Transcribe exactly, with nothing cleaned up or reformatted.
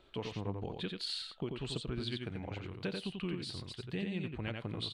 точно работят, които са предизвикани може би от детството или са наследени или по някаква